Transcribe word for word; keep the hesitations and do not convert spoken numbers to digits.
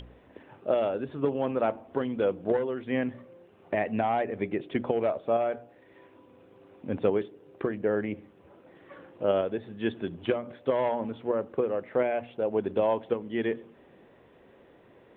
Uh, this is the one that I bring the broilers in at night if it gets too cold outside, and so it's pretty dirty. Uh, this is just a junk stall, and this is where I put our trash. That way the dogs don't get it.